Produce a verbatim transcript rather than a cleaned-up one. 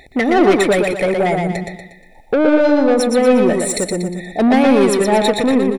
Now which way could they wend? All was rayless to them, a maze without a clue.